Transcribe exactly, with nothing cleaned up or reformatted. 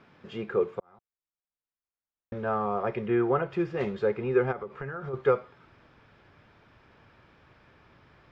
G-code file. And uh, I can do one of two things. I can either have a printer hooked up